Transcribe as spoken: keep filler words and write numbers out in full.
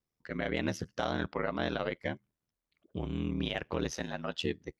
que me habían aceptado en el programa de la beca un miércoles en la noche de